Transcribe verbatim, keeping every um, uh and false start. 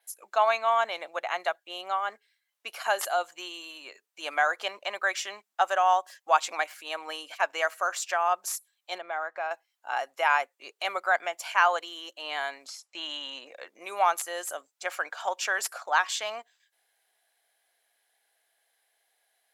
going on, and it would end up being on because of the the American integration of it all. Watching my family have their first jobs in America, uh, that immigrant mentality and the nuances of different cultures clashing